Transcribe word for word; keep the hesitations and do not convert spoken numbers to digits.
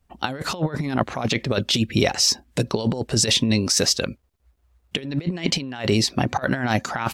I recall working on a project about G P S, the Global Positioning System. During the mid nineteen nineties, my partner and I crafted